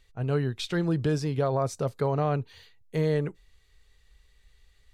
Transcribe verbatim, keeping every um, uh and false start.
I know you're extremely busy, you got a lot of stuff going on, and